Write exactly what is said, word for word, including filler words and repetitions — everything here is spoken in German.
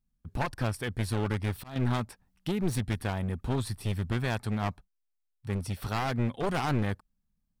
Podcast-Episode gefallen hat, geben Sie bitte eine positive Bewertung ab. Wenn Sie Fragen oder Anmerkungen